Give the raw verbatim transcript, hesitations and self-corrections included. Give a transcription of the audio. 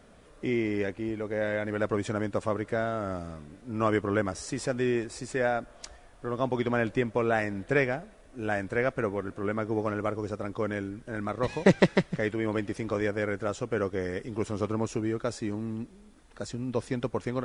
y aquí lo que a nivel de aprovisionamiento a fábrica no había problemas. Sí se, han de, sí se ha prolongado un poquito más en el tiempo la entrega, la entrega, pero por el problema que hubo con el barco que se atrancó en el, en el Mar Rojo, que ahí tuvimos veinticinco días de retraso, pero que incluso nosotros hemos subido casi un casi un doscientos por ciento